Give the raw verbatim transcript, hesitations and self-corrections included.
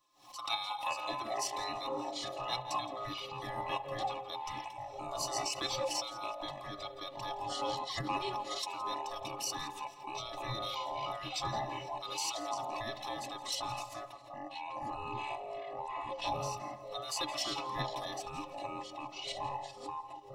This is a special segment that we have been able to show you that safe, motivated, enriching, and a series of Creatcast episodes. Yes, in this episode of Creatcast.